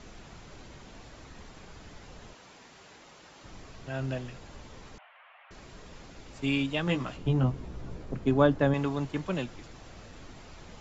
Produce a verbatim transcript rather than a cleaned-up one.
Ándale. Sí, ya me imagino. Porque igual también hubo un tiempo en el que